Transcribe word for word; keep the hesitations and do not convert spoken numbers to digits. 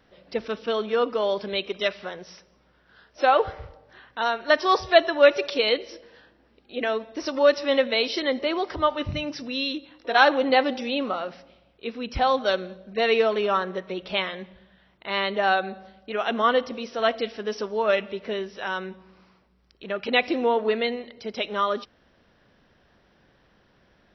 to fulfill your goal to make a difference. So, um, let's all spread the word to kids. You know, this Awards for Innovation, and they will come up with things we that I would never dream of if we tell them very early on that they can. And, um, you know, I'm honored to be selected for this award because, um, you know, connecting more women to technology